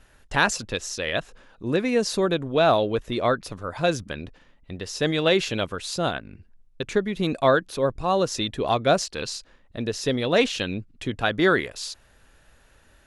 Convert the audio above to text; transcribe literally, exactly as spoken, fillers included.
Tacitus saith, Livia sorted well with the arts of her husband, and dissimulation of her son, attributing arts or policy to Augustus, and dissimulation to Tiberius.